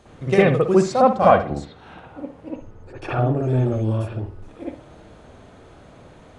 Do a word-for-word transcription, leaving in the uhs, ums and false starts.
Again, but with subtitles. The cameramen are laughing.